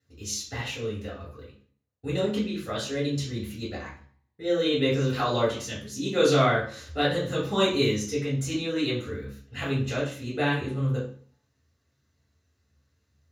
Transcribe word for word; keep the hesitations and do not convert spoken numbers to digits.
especially the ugly. We know it can be frustrating to read feedback, really because of how large extempers' egos are, but the point is to continually improve. Having judge feedback is one of the